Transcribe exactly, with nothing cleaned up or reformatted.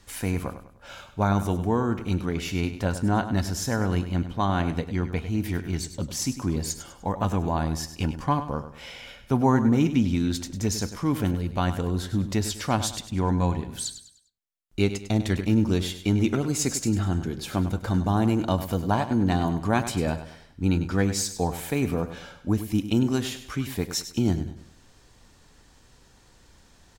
favor. While the word ingratiate does not necessarily imply that your behavior is obsequious or otherwise improper, the word may be used disapprovingly by those who distrust your motives. It entered English in the early sixteen hundreds from the combining of the Latin noun gratia, meaning grace or favor, with the English prefix in.